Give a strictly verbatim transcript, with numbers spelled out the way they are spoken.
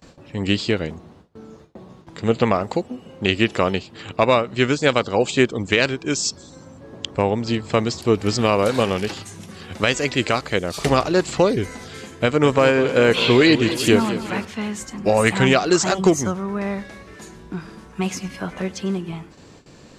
Dann gehe ich hier rein. Können wir das nochmal angucken? Nee, geht gar nicht. Aber wir wissen ja, was draufsteht und wer das ist. Warum sie vermisst wird, wissen wir aber immer noch nicht. Weiß eigentlich gar keiner. Guck mal, alles voll. Einfach nur, weil äh, Chloe editiert. Boah, wir können hier alles angucken. Makes me feel thirteen again.